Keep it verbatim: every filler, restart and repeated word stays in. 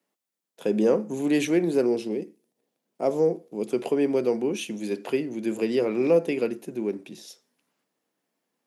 Très bien. Vous voulez jouer? Nous allons jouer. Avant votre premier mois d'embauche, si vous êtes pris, vous devrez lire l'intégralité de One Piece.